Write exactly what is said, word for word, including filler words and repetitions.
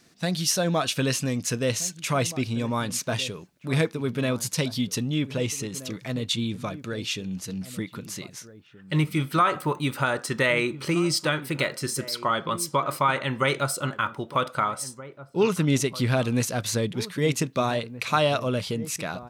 Thank you so much for listening to this Try Speaking Your Mind special. We hope that we've been able to take you to new places through energy, vibrations and frequencies. And if you've liked what you've heard today, please don't forget to subscribe on Spotify and rate us on Apple Podcasts. All of the music you heard in this episode was created by Kaja Olechynska.